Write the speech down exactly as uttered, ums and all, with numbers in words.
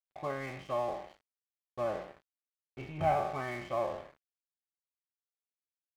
clearing salt, but if you have clearing salt,